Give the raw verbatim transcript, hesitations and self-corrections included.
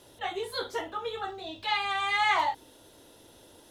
ในที่สุดฉันก็มีวันนี้แก